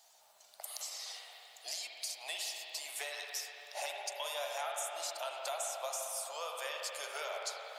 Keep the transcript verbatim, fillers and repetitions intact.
Liebt nicht die Welt, hängt euer Herz nicht an das, was zur Welt gehört.